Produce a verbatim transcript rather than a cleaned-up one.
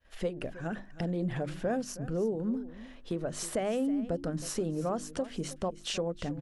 figure, and in her first bloom he was saying, but on seeing Rostov he stopped short and